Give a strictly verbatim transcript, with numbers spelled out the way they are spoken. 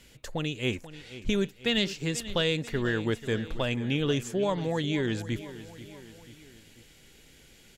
twenty-eighth. He would finish his playing career with them, playing nearly four more years before